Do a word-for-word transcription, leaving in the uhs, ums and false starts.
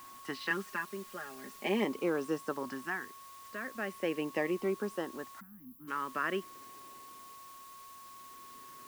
To show-stopping flowers and irresistible desserts, start by saving thirty-three percent with Prime on all body